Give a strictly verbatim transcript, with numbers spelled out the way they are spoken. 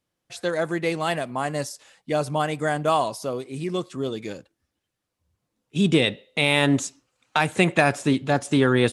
their everyday lineup minus Yasmani Grandal. So he looked really good. He did. And I think that's the, that's the Urias